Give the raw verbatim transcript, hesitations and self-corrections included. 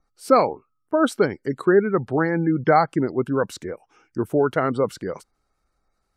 So, first thing, it created a brand new document with your upscale, your four times upscale.